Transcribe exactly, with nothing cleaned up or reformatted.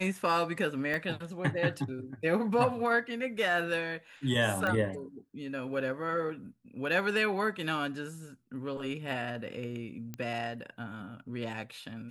fault because Americans were there too. They were both working together. Yeah, so, yeah. You know, whatever whatever they're working on just really had a bad uh, reaction.